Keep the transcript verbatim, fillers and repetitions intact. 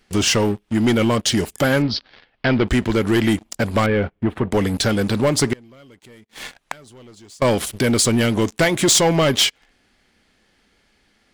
the show. You mean a lot to your fans and the people that really admire your footballing talent. And once again, Lila K, as well as yourself, Dennis Onyango, thank you so much.